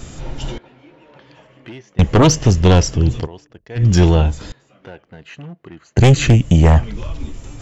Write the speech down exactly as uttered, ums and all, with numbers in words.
Песня «Просто здравствуй, просто как дела?» Так начну при встрече я.